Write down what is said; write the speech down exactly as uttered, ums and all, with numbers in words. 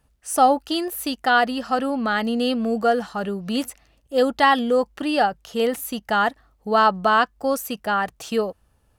सौकिन सिकारीहरू मानिने मुगलहरूबिच एउटा लोकप्रिय खेल सिकार वा बाघको सिकार थियो।